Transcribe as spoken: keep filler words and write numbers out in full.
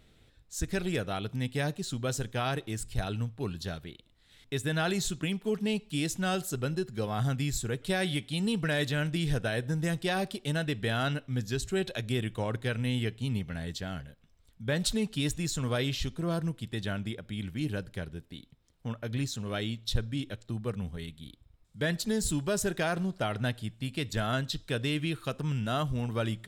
ਸਿਖਰਲੀ ਅਦਾਲਤ ਨੇ ਕਿਹਾ ਕਿ ਸੂਬਾ ਸਰਕਾਰ ਇਸ ਖਿਆਲ ਨੂੰ ਭੁੱਲ ਜਾਵੇ। ਇਸ ਦੇ ਨਾਲ ਹੀ ਸੁਪਰੀਮ ਕੋਰਟ ਨੇ ਕੇਸ ਨਾਲ ਸੰਬੰਧਿਤ ਗਵਾਹਾਂ ਦੀ ਸੁਰੱਖਿਆ ਯਕੀਨੀ ਬਣਾਏ ਜਾਣ ਦੀ ਹਦਾਇਤ ਦਿੰਦਿਆਂ ਕਿਹਾ ਕਿ ਇਹਨਾਂ ਦੇ ਬਿਆਨ ਮੈਜਿਸਟ੍ਰੇਟ ਅੱਗੇ ਰਿਕਾਰਡ ਕਰਨੇ ਯਕੀਨੀ ਬਣਾਏ ਜਾਣ। ਬੈਂਚ ਨੇ ਕੇਸ ਦੀ ਸੁਣਵਾਈ ਸ਼ੁੱਕਰਵਾਰ ਨੂੰ ਕੀਤੇ ਜਾਣ ਦੀ ਅਪੀਲ ਵੀ ਰੱਦ ਕਰ ਦਿੱਤੀ। ਹੁਣ ਅਗਲੀ ਸੁਣਵਾਈ ਛੱਬੀ ਅਕਤੂਬਰ ਨੂੰ ਹੋਏਗੀ। ਬੈਂਚ ਨੇ ਸੂਬਾ ਸਰਕਾਰ ਨੂੰ ਤਾੜਨਾ ਕੀਤੀ ਕਿ ਜਾਂਚ ਕਦੇ ਵੀ ਖਤਮ ਨਾ ਹੋਣ ਵਾਲੀ